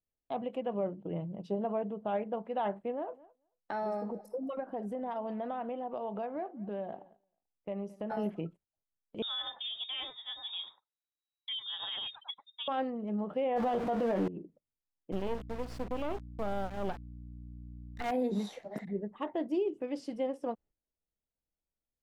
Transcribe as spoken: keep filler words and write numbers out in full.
قبل كده برضو يعني عشان انا برضو صعيدة وكده عارفينها. بس اه. كنت اول مرة اخزنها او ان انا اعملها بقى واجرب آه، كان السنة اللي اه. فاتت. طبعا الملوخية بقى الخضرا اللي هي النص طلعت فلا، اي. لسه بدري. بس حتى دي الفريش دي لسه ما